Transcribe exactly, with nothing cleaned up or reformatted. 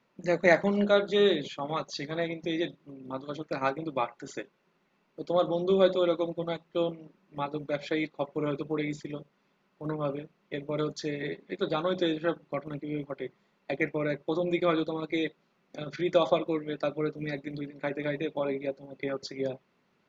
দেখো এখনকার যে সমাজ সেখানে কিন্তু এই যে মাদকাসক্তের হার কিন্তু বাড়তেছে। তো তোমার বন্ধু হয়তো এরকম কোনো একজন মাদক ব্যবসায়ীর খপ্পরে হয়তো পড়ে গেছিল কোনোভাবে। এরপরে হচ্ছে, এই তো জানোই তো এইসব ঘটনা কিভাবে ঘটে। একের পর এক প্রথম দিকে হয়তো তোমাকে ফ্রিতে অফার করবে, তারপরে তুমি একদিন দুই দিন খাইতে খাইতে পরে গিয়া তোমাকে হচ্ছে গিয়া